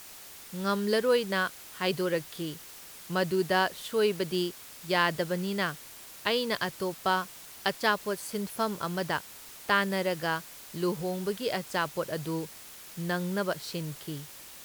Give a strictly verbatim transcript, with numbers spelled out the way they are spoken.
ꯉꯝꯂꯔꯣꯏꯅ ꯍꯥꯏꯗꯣꯔꯛꯈꯤ, ꯃꯗꯨꯗ ꯁꯣꯏꯕꯗꯤ ꯌꯥꯗꯕꯅꯤꯅ ꯑꯩꯅ ꯑꯇꯣꯞꯄ ꯑꯆꯥꯄꯣꯠ ꯁꯤꯟꯐꯝ ꯑꯃꯗ ꯇꯥꯟꯅꯔꯒ ꯂꯨꯍꯣꯡꯕꯒꯤ ꯑꯆꯥꯄꯣꯠ ꯑꯗꯨ ꯅꯪꯅꯕ ꯁꯤꯟꯈꯤ꯫